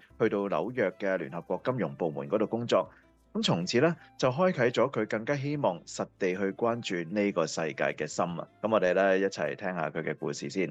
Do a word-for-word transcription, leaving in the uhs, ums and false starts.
去到紐約嘅聯合國金融部門嗰度工作。咁從此咧就開啟咗佢更加希望實地去關注呢個世界嘅心啊！咁我哋咧一齊聽下佢嘅故事先。